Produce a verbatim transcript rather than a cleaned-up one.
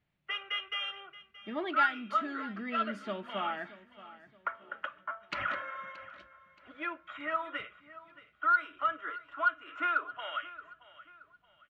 You've only gotten two greens so far. You killed it! three hundred twenty-two points!